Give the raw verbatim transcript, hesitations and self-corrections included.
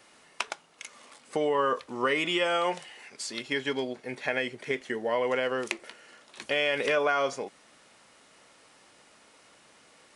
For radio, let's see, here's your little antenna you can take to your wall or whatever, and it allows